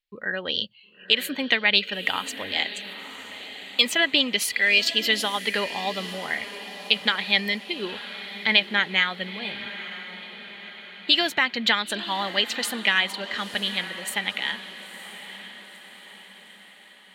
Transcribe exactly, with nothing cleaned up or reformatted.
early. He doesn't think they're ready for the gospel yet. Instead of being discouraged, he's resolved to go all the more. If not him, then who? And if not now, then when? He goes back to Johnson Hall and waits for some guys to accompany him to the Seneca.